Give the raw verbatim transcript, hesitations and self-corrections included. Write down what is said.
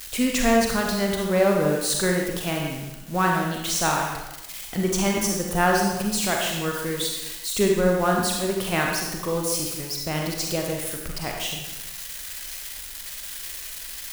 Two transcontinental railroads skirted the canyon, one on each side, and the tents of a thousand construction workers stood where once were the camps of the gold seekers banded together for protection.